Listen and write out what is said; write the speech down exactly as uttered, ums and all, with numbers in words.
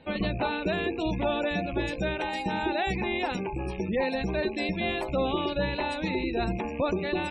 Belleza de tus flores me traen alegría y el entendimiento de la vida, porque la